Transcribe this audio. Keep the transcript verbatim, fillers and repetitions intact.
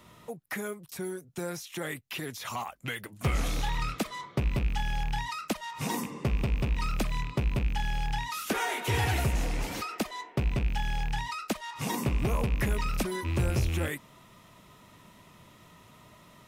Welcome to the Stray Kids Hot Megaverse. Stray Kids! Welcome to the Stray